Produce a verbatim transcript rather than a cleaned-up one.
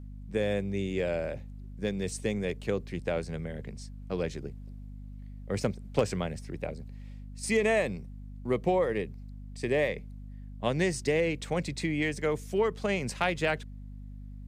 than the uh, than this thing that killed three thousand Americans, allegedly. Or something, plus or minus three thousand. C N N reported today, on this day, twenty-two years ago, four planes hijacked